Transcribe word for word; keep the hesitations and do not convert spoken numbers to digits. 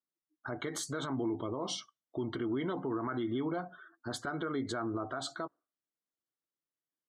Aquests desenvolupadors, contribuint al programari lliure, estan realitzant la tasca